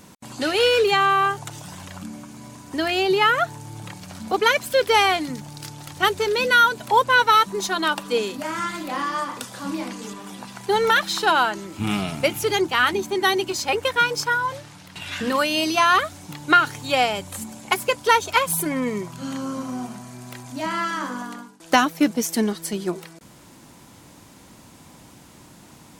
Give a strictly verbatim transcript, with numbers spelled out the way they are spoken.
Noelia! Noelia? Wo bleibst du denn? Tante Minna und Opa warten schon auf dich. Ja, ja, ich komme ja hier. Nun mach schon. Hm. Willst du denn gar nicht in deine Geschenke reinschauen? Noelia, mach jetzt. Es gibt gleich Essen. Oh, ja. Dafür bist du noch zu jung.